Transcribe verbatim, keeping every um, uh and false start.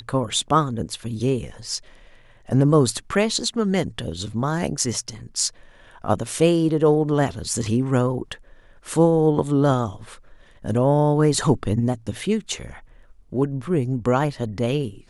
correspondence for years, and the most precious mementos of my existence are the faded old letters that he wrote, full of love, and always hoping that the future would bring brighter days.